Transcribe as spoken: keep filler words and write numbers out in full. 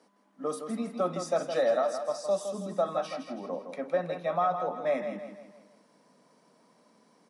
Lo spirito di Sargeras passò subito al nascituro, che venne chiamato Mehdi.